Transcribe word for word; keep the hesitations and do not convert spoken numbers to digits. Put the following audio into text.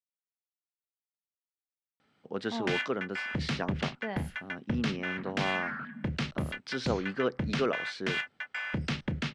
我这是我个人的想法。对。呃，一年的话，呃，至少一个一个老师。